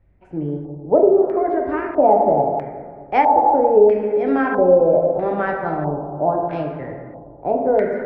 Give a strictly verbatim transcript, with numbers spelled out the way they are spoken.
Me, where do you record your podcast at? At the crib, in my bed, on my phone, on Anchor. Anchor is